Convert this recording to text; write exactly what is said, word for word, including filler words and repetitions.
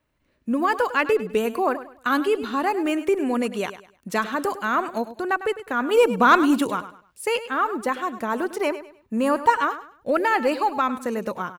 ᱱᱚᱶᱟ ᱫᱚ ᱟᱹᱰᱤ ᱵᱮᱜᱚᱨ ᱟᱸᱜᱤᱵᱷᱟᱨᱟᱱ ᱢᱮᱱᱛᱮᱧ ᱢᱚᱱᱮ ᱜᱮᱭᱟ ᱡᱟᱦᱟᱸ ᱫᱚ ᱟᱢ ᱚᱠᱛᱚ ᱱᱟᱹᱯᱤᱛ ᱠᱟᱹᱢᱤ ᱨᱮ ᱵᱟᱢ ᱦᱤᱡᱩᱜᱼᱟ ᱥᱮ ᱟᱢ ᱡᱟᱦᱟᱸ ᱜᱟᱞᱚᱪ ᱨᱮᱢ ᱱᱮᱣᱛᱟᱜᱼᱟ ᱚᱱᱟ ᱨᱮᱦᱚᱸ ᱵᱟᱢ ᱥᱮᱞᱮᱫᱚᱜᱼᱟ ᱾